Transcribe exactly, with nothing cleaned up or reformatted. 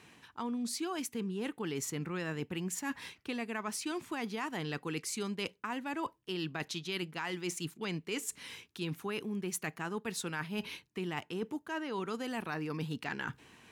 anunció este miércoles en rueda de prensa que la grabación fue hallada en la colección de Álvaro el Bachiller Gálvez y Fuentes, quien fue un destacado personaje de la época de oro de la radio mexicana.